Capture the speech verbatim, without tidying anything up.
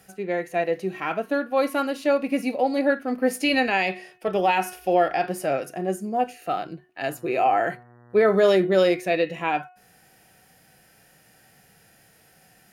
must be very excited to have a third voice on the show because you've only heard from Christine and I for the last four episodes. And as much fun as we are, we are really, really excited to have